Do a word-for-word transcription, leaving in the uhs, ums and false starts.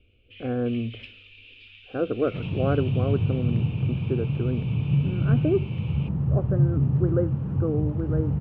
And how does it work? Like, why do why would someone consider doing it? Mm, I think often we leave school, we leave